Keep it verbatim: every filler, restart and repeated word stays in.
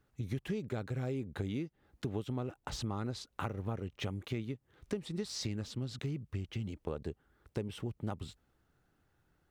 یُتھُے گگرایہ گیہ تہٕ وُزملہٕ اسمانس ارٕ ورٕ چمكییہِ ، تٔمۍ سٕندِس سینس منز گیہ بے چینی پٲدٕ ، تٔمِس ووتھ نبض ۔